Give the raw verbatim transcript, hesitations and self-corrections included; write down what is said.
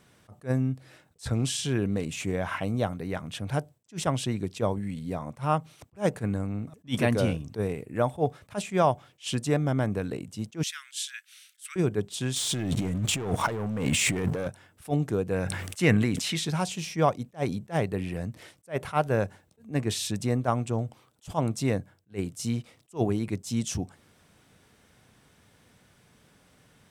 跟城市美学涵养的养成，它就像是一个教育一样，它不太可能立竿见影。对，然后它需要时间慢慢的累积，就像是所有的知识研究还有美学的风格的建立，其实它是需要一代一代的人在他的那个时间当中创建累积作为一个基础。